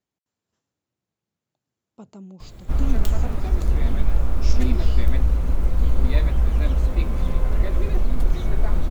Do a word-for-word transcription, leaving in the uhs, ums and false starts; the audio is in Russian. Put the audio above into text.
потому что ты несешь